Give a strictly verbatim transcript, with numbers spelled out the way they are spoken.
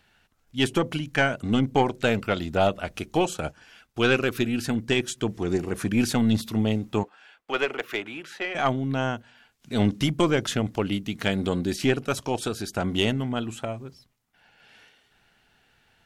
Y esto aplica, no importa en realidad a qué cosa. Puede referirse a un texto, puede referirse a un instrumento, puede referirse a, una, a un tipo de acción política en donde ciertas cosas están bien o mal usadas.